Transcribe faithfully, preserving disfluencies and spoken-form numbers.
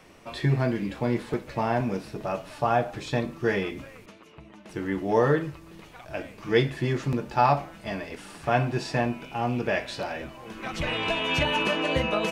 two hundred twenty foot climb with about five percent grade. The reward, a great view from the top and a fun descent on the backside.